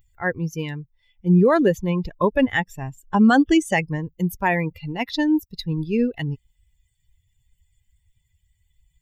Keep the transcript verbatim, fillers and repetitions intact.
Art Museum, and you're listening to Open Access, a monthly segment inspiring connections between you and the